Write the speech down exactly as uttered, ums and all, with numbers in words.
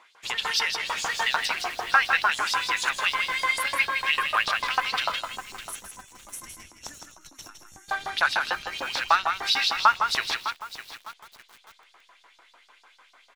演出现场，为了庆祝爱的大游行演唱会，每人晚上一名场。票价五十八、七十八、九十八、九十八。